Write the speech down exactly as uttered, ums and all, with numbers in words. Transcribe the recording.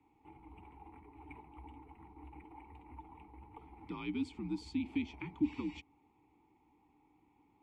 Divers from the Seafish Aquaculture